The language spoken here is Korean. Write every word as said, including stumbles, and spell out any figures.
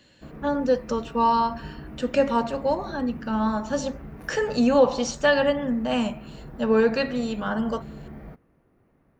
사람들 또 좋아, 좋게 봐주고 하니까 사실 큰 이유 없이 시작을 했는데, 네, 월급이 많은 것